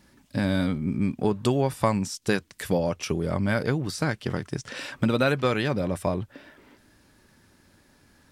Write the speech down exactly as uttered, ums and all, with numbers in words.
Eh, och då fanns det ett kvar, tror jag. Men jag är osäker faktiskt. Men det var där det började i alla fall.